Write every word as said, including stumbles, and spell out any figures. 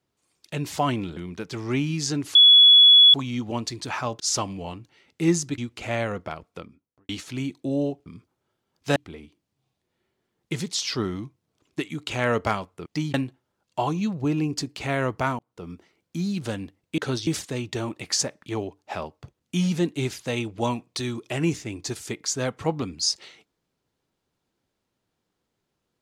And finally, that the reason for you wanting to help someone is because you care about them, briefly or deeply. If it's true that you care about them, then are you willing to care about them even because if they don't accept your help, even if they won't do anything to fix their problems?